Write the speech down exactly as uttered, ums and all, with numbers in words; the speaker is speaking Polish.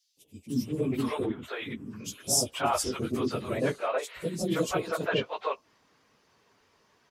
wywołują tutaj czas, procedurę i tak dalej. Chciałbym Pani zapytać o to,